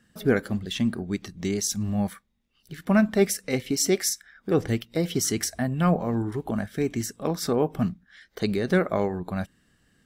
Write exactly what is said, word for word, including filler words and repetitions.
What we are accomplishing with this move. If opponent takes f e six, we will take f e six, and now our rook on f eight is also open. Together our rook on f